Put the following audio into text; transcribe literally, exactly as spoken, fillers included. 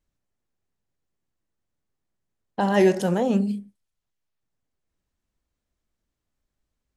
Ah, eu também.